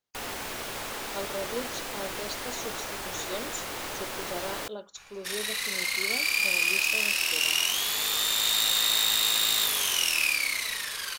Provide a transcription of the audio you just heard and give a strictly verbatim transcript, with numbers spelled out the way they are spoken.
El rebuig a aquestes substitucions suposarà l'exclusió definitiva de la llista d'espera.